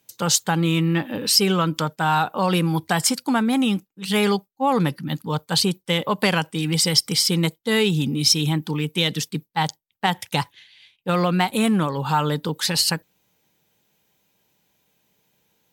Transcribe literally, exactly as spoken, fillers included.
tosta, niin silloin tota olin, mutta sitten kun mä menin reilu kolmekymmentä vuotta sitten operatiivisesti sinne töihin, niin siihen tuli tietysti pät, pätkä, jolloin mä en ollut hallituksessa.